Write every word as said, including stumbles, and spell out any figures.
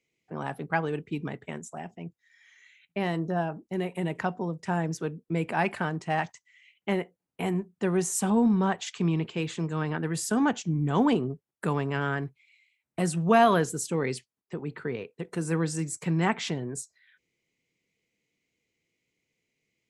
laughing, probably would have peed my pants laughing. And, uh, and, a, and a couple of times would make eye contact. And, and there was so much communication going on. There was so much knowing going on, as well as the stories that we create, because there was these connections.